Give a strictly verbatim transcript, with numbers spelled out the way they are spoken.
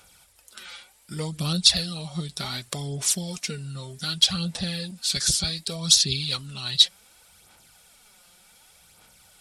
老闆請我去大埔科俊路間餐廳食西多士飲奶茶